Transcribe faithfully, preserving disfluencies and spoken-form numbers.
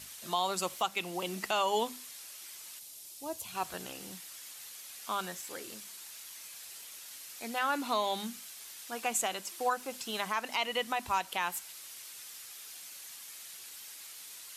Mall, there's a fucking Winco. What's happening? Honestly. And now I'm home. Like I said, it's four fifteen. I haven't edited my podcast.